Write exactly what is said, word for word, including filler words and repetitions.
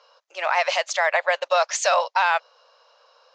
you know, I have a head start. I've read the book. So, um,